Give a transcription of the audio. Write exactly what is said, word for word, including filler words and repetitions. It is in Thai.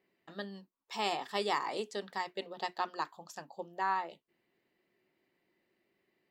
มันแผ่ขยายจนกลายเป็นวาทกรรมหลักของสังคมได้